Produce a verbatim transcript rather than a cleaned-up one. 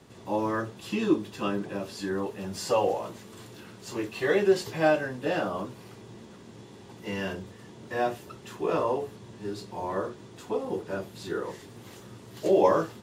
r cubed times f zero, and so on. So we carry this pattern down, and f twelve is r twelve f zero. Or